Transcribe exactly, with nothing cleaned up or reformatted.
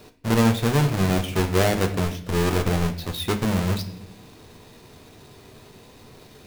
Durant els següents mesos va reconstruir l'organització comunista.